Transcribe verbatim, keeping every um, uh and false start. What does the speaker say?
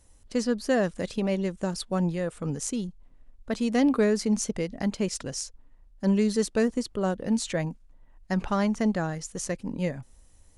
'Tis observed that he may live thus one year from the sea, but he then grows insipid and tasteless, and loses both his blood and strength, and pines and dies the second year.